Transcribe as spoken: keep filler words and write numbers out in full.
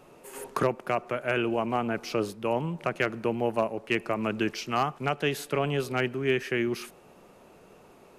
.pl łamane przez dom, tak jak domowa opieka medyczna. Na tej stronie znajduje się już